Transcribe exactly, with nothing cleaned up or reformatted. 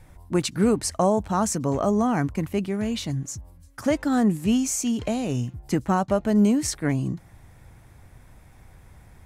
which groups all possible alarm configurations. Click on V C A to pop up a new screen.